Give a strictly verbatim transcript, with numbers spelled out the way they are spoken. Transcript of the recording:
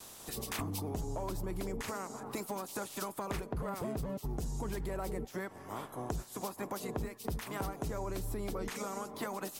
Uncle, always making me proud. Think for herself, she don't follow the crowd. Conjugate, I get drip. Super slim, but she thick. Me, I don't care what they say, but you, I don't care what they say.